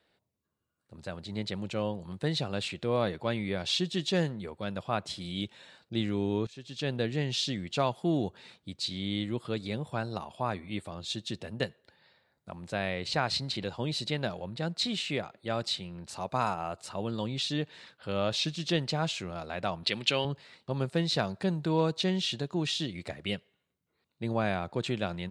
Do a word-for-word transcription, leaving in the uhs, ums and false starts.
那么在我们今天节目中，我们分享了许多有关于啊失智症有关的话题，例如失智症的认识与照护，以及如何延缓老化与预防失智等等。那我们在下星期的同一时间呢，我们将继续啊邀请曹爸曹文龙医师和失智症家属啊来到我们节目中，和我们分享更多真实的故事与改变。另外啊，过去两年